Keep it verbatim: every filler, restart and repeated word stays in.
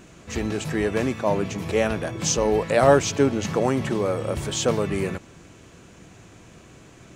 industry of any college in Canada. So our students going to a, a facility and